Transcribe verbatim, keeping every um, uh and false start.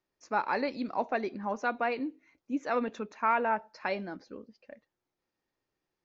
zwar alle ihm auferlegten Hausarbeiten, dies aber mit totaler Teilnahmslosigkeit.